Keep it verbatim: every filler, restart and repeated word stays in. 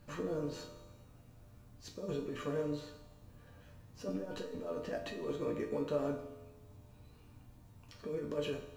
friends, supposedly friends. Someday I'll tell you about a tattoo I was going to get one time. I was going to get a bunch of